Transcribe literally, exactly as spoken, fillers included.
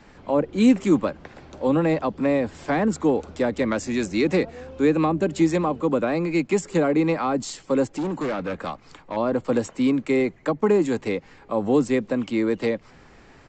और ईद के ऊपर उन्होंने अपने फैंस को क्या क्या मैसेजेस दिए थे, तो ये तमाम तर चीज़ें हम आपको बताएंगे कि किस खिलाड़ी ने आज फ़लस्तीन को याद रखा और फ़लस्तीन के कपड़े जो थे वो ज़ेब तन किए हुए थे।